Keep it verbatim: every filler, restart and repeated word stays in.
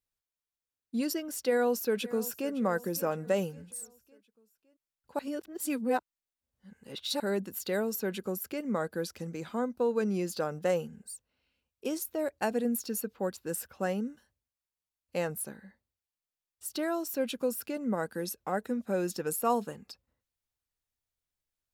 Using sterile surgical skin markers on veins. It's heard that sterile surgical skin markers can be harmful when used on veins. Is there evidence to support this claim? Answer. Sterile surgical skin markers are composed of a solvent,